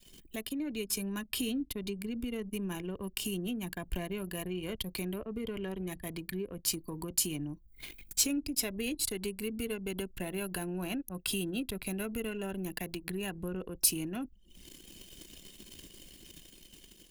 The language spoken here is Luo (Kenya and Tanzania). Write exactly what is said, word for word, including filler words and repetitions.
Lakini odiechieng' ma kiny to digri biro dhi malo okinyi nyaka prariyo gariyo to kendo obiro lor nyaka digri ochiko gotieno. Chieng' tich abich to digri biro bedo prariyo gang'wen okinyi to kendo obiro lor nyaka digri aboro otieno.